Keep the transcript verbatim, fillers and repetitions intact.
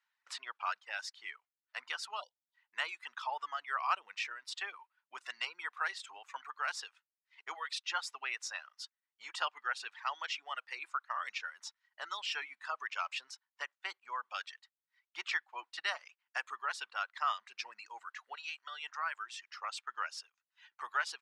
It's in your podcast queue. And guess what? Now you can call them on your auto insurance too, with the Name Your Price tool from Progressive. It works just the way it sounds. You tell Progressive how much you want to pay for car insurance, and they'll show you coverage options that fit your budget. Get your quote today at Progressive dot com to join the over twenty-eight million drivers who trust Progressive. Progressive